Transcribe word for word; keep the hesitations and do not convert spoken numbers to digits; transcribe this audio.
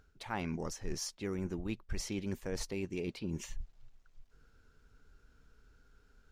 time was his during the week preceding Thursday the eighteenth?